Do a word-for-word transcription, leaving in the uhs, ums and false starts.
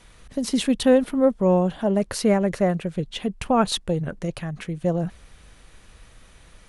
Since his return from abroad, Alexei Alexandrovich had twice been at their country villa.